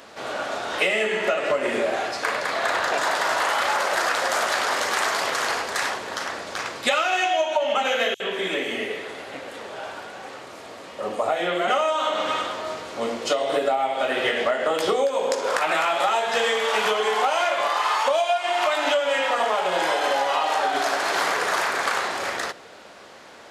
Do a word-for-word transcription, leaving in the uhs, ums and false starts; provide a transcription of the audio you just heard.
એમ તરફડી રહ્યા છે. ક્યારે મોકો મળે ને લૂંટી લઈએ. પણ ભાઈઓ બહેનો, હું ચોકીદાર તરીકે બેઠો છું અને આ રાજ્યની તિજોરી પર કોઈ પંજો નહીં પડવા દઉં.